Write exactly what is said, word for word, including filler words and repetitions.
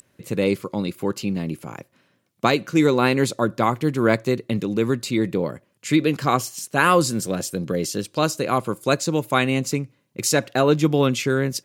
today for only fourteen ninety-five. Bite Clear aligners are doctor-directed and delivered to your door. Treatment costs thousands less than braces, plus they offer flexible financing, accept eligible insurance,